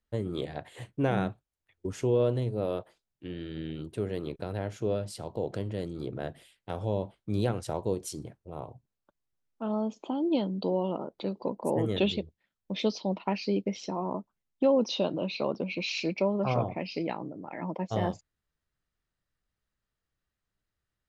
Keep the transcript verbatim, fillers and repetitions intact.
问你啊，那嗯，比如说那个，嗯，就是你刚才说小狗跟着你们，然后你养小狗几年了？呃，三年多了，这个狗狗就是三年多。我是从它是一个小幼犬的时候，就是十周的时候啊开始养的嘛，然后它现在啊